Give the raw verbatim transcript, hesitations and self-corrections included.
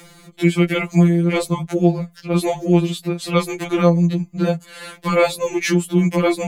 То есть, во-первых, мы разного пола, разного возраста, с разным бэкграундом, да, по-разному чувствуем, по-разному